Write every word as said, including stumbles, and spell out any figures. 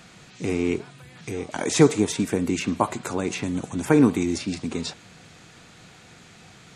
uh, uh, Celtic F C Foundation bucket collection on the final day of the season against